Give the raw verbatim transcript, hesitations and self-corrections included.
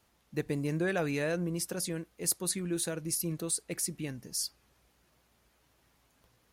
Dependiendo de la vía de administración, es posible usar distintos excipientes.